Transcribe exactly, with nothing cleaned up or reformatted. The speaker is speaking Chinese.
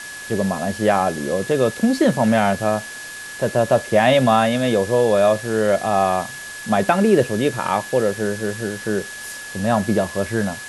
这个马来西亚旅游，这个通信方面它它它它便宜吗？因为有时候我要是啊、呃买当地的手机卡，或者是是是是怎么样比较合适呢？